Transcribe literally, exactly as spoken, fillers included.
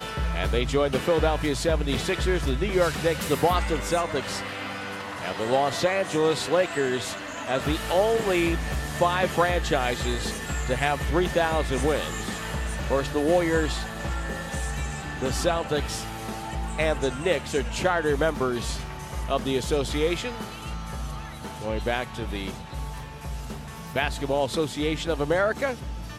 And they join the Philadelphia seventy-sixers, the New York Knicks, the Boston Celtics, and the Los Angeles Lakers as the only five franchises to have three thousand wins. Of course, the Warriors, the Celtics, and the Knicks are charter members of the association. Going back to the Basketball Association of America,